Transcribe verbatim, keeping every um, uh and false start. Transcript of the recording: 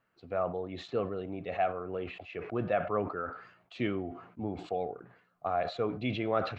it's available. You still really need to have a relationship with that broker to move forward. Uh, so D J, you want to touch